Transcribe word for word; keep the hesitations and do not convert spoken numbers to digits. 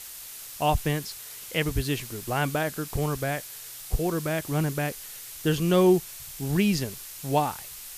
offense, every position group, linebacker, cornerback, quarterback, running back. There's no reason why